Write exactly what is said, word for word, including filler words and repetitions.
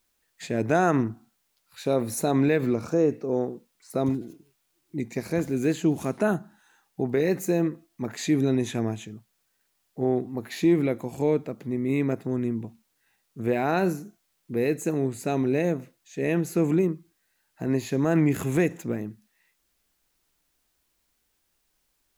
כשאדם עכשיו שם לב לחטא, או שם מתייחס לזה שהוא חטא, הוא בעצם מקשיב לנשמה שלו. הוא מקשיב לכוחות הפנימיים הטמונים בו. ואז בעצם הוא שם לב שהם סובלים. הנשמה נכווית בהם.